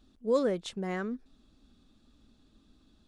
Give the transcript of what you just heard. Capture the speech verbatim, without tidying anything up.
Woolwich, ma'am.